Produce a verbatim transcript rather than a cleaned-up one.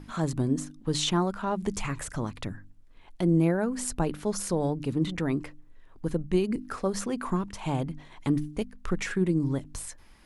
husbands was Shalikov the tax collector, a narrow, spiteful soul given to drink, with a big, closely cropped head and thick, protruding lips.